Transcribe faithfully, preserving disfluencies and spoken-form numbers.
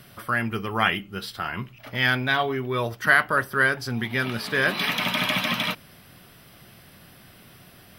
frame to the right this time. And now we will trap our threads and begin the stitch.